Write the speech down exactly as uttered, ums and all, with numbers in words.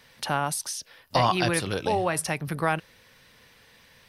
tasks that oh, you would absolutely. have always taken for granted.